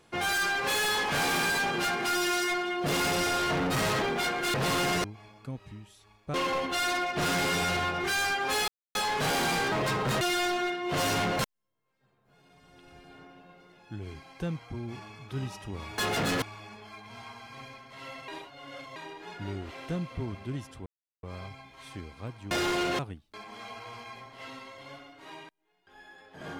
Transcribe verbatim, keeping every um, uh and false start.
Campus Paris. Le tempo de l'histoire. Le tempo de l'histoire sur Radio Paris.